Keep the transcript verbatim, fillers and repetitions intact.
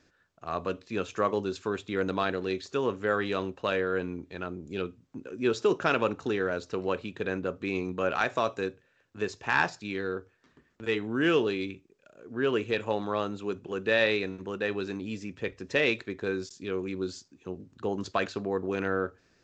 Uh, but, you know, struggled his first year in the minor league. Still a very young player, and and I'm, you know, you know, still kind of unclear as to what he could end up being. But I thought that this past year, they really, really hit home runs with Bleday, and Bleday was an easy pick to take because, you know, he was, you know, Golden Spikes Award winner,